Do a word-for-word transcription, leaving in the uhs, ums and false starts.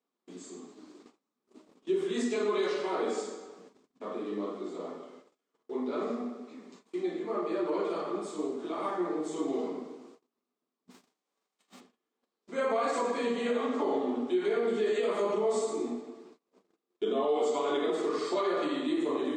Hier fließt ja nur der Schweiß, hatte jemand gesagt. Und dann fingen immer mehr Leute an zu klagen und zu murren. Wer weiß, ob wir hier ankommen? Wir werden hier eher verdursten. Genau, es war eine ganz bescheuerte Idee von